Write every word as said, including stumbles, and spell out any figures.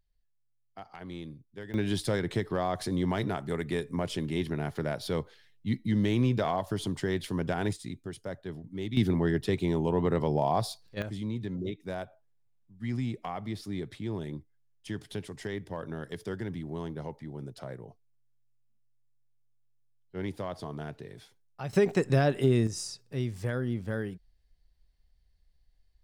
I mean, they're going to just tell you to kick rocks, and you might not be able to get much engagement after that. So you, you may need to offer some trades from a dynasty perspective, maybe even where you're taking a little bit of a loss, because yeah. you need to make that really obviously appealing to your potential trade partner if they're going to be willing to help you win the title. So any thoughts on that, Dave? I think that that is a very, very